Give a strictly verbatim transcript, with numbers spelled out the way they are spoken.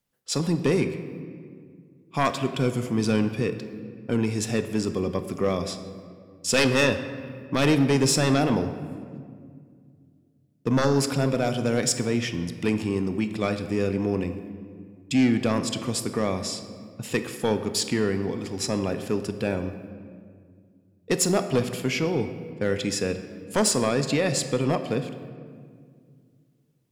Something big. Hart looked over from his own pit, only his head visible above the grass. Same here. Might even be the same animal. The moles clambered out of their excavations, blinking in the weak light of the early morning. Dew danced across the grass, a thick fog obscuring what little sunlight filtered down. It's an uplift for sure, Verity said. Fossilized, yes, but an uplift.